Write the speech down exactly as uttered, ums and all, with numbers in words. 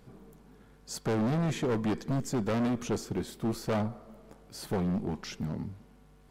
Spełnienie się obietnicy danej przez Chrystusa swoim uczniom.